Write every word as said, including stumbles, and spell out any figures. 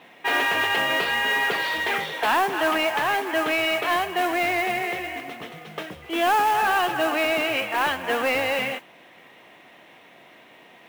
On the way, on the way, on the way. You're on the way, on the way.